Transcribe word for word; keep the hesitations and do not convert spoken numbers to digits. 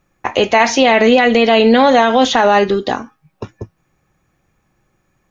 eta Asia erdialderaino dago zabalduta.